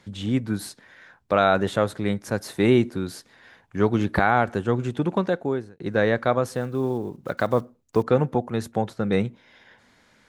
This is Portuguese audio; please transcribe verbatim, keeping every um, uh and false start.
pedidos para deixar os clientes satisfeitos, jogo de carta, jogo de tudo quanto é coisa. E daí acaba sendo, acaba tocando um pouco nesse ponto também.